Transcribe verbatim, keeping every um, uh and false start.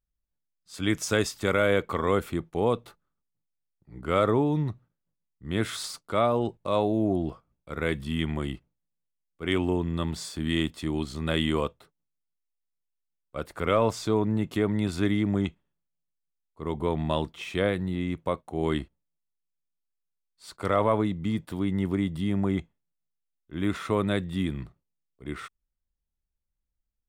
с лица стирая кровь и пот, Гарун меж скал аул родимый при лунном свете узнает. Подкрался он никем не зримый, кругом молчание и покой. С кровавой битвой невредимый лишь он один пришел.